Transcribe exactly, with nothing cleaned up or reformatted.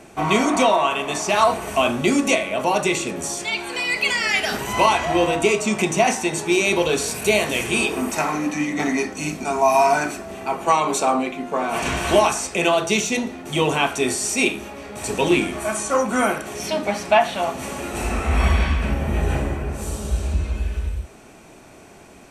New dawn in the South, a new day of auditions. Next American Idol! But will the day two contestants be able to stand the heat? I'm telling you, dude, you're gonna get eaten alive. I promise I'll make you proud. Plus, in audition, you'll have to see to believe. That's so good. Super special.